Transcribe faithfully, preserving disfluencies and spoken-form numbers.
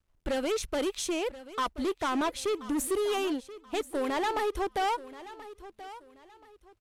प्रवेश परीक्षेत आपली कामाक्षी दुसरी येईल हे कोणाला माहित होतं?